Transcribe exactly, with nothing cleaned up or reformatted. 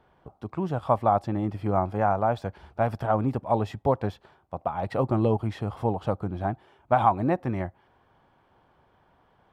De Kloeze gaf laatst in een interview aan van ja, luister, wij vertrouwen niet op alle supporters, wat bij Ajax ook een logisch uh, gevolg zou kunnen zijn. Wij hangen netten neer.